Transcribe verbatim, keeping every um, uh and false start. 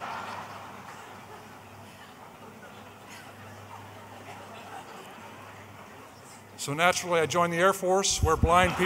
So naturally, I joined the Air Force, where blind people